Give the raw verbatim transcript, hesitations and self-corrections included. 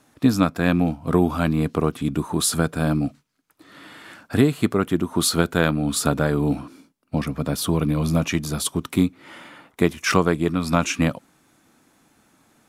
Dnes na tému rúhanie proti Duchu Svätému. Hriechy proti Duchu Svätému sa dajú, môžem povedať, súrne označiť za skutky, keď človek jednoznačne